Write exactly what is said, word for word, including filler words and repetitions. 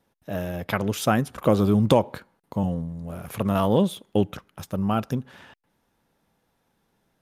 uh, Carlos Sainz por causa de um toque com uh, Fernando Alonso, outro Aston Martin.